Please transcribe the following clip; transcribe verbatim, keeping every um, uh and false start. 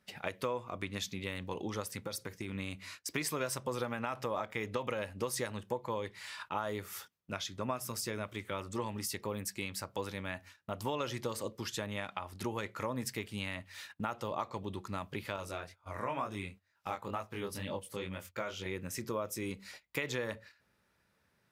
aj to, aby dnešný deň bol úžasný, perspektívny. Z príslovia sa pozrieme na to, aké je dobré dosiahnuť pokoj aj v našich domácnostiach. Napríklad v druhom liste Korinským sa pozrieme na dôležitosť odpúšťania a v druhej Kronickej knihe na to, ako budú k nám prichádzať hromady a ako nadprirodzene obstojíme v každej jednej situácii. Keďže